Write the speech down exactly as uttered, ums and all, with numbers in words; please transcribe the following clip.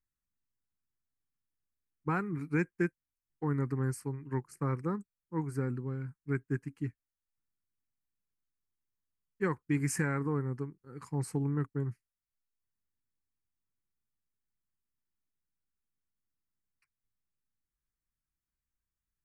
Ben Red Dead oynadım en son Rockstar'dan. O güzeldi baya. Red Dead iki. Yok, bilgisayarda oynadım. E, Konsolum yok benim.